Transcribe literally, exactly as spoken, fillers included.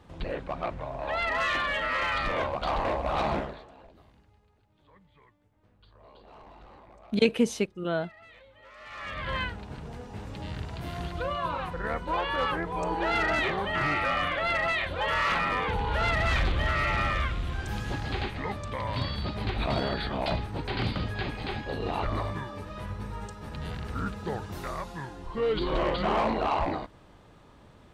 T'es pas mort. Yakışıklı. Работа выполнена. Хорошо. Ладно. Ладно.